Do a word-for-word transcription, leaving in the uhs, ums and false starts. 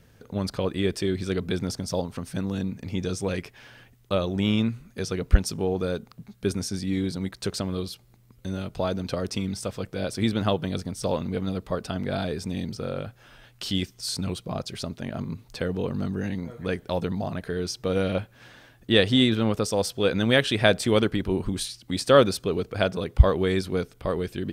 One's called Eetu. He's like a business consultant from Finland, and he does like uh, lean is like a principle that businesses use, and we took some of those and uh, applied them to our team and stuff like that. So he's been helping as a consultant. We have another part-time guy. His name's uh, Keith Snowspots or something. I'm terrible at remembering okay. like all their monikers, but uh, yeah, he's been with us all split. And then we actually had two other people who we started the split with, but had to like part ways with partway through